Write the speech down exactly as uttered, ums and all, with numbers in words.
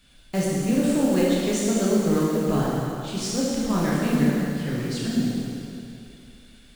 As the beautiful witch kissed the little girl goodbye, she slipped upon her finger a curious ring.